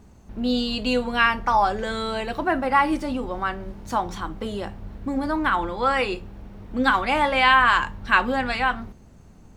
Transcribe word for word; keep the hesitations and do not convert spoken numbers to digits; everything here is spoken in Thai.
มีดีลงานต่อเลยแล้วก็เป็นไปได้ที่จะอยู่ประมาณสองสามปีอะมึงไม่ต้องเหงานะเว้ยมึงเหงาแน่เลยอะหาเพื่อนไว้ยัง